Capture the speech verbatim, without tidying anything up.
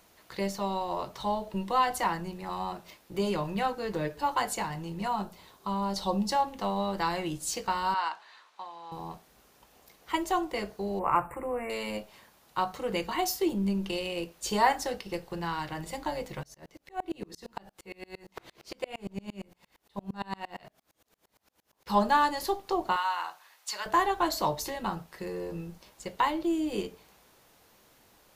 그래서 더 공부하지 않으면, 내 영역을 넓혀가지 않으면 어, 점점 더 나의 위치가 어, 한정되고 앞으로의 앞으로 내가 할 수 있는 게 제한적이겠구나 라는 생각이 들었어요. 특별히 요즘 같은 시대에는 정말 변화하는 속도가 제가 따라갈 수 없을 만큼 이제 빨리